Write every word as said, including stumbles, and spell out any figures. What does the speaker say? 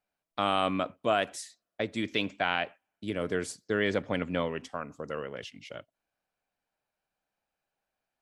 Um, but I do think that, you know, there's there is a point of no return for their relationship.